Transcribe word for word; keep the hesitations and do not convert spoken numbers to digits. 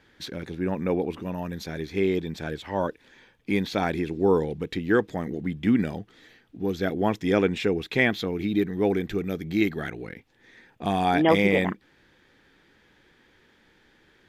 because uh, we don't know what was going on inside his head, inside his heart, inside his world. But to your point, what we do know was that once the Ellen show was canceled, he didn't roll into another gig right away. Uh, no, and